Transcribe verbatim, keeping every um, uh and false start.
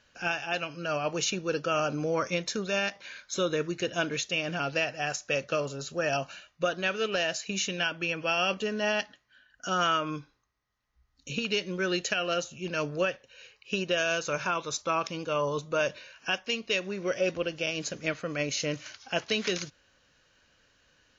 I, I don't know. I wish he would have gone more into that so that we could understand how that aspect goes as well. But nevertheless, he should not be involved in that. Um, he didn't really tell us, you know, what he does or how the stalking goes. But I think that we were able to gain some information. I think it's